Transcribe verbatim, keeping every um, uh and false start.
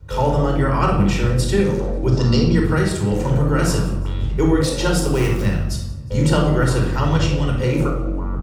Call them on your auto insurance too, with the Name Your Price tool from Progressive. It works just the way it sounds. You tell Progressive how much you want to pay for